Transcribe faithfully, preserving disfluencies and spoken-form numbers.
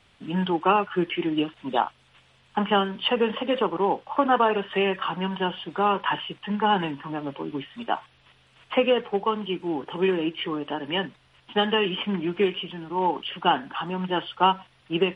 인도가 그 뒤를 이었습니다. 한편 최근 세계적으로 코로나 바이러스의 감염자 수가 다시 증가하는 경향을 보이고 있습니다. 세계보건기구 더블유에이치오에 따르면 지난달 이십육 일 기준으로 주간 감염자 수가 이백